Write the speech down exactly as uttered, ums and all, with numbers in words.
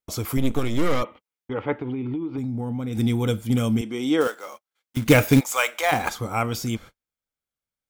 So if we didn't go to Europe, you're effectively losing more money than you would have, you know, maybe a year ago. You've got things like gas, where obviously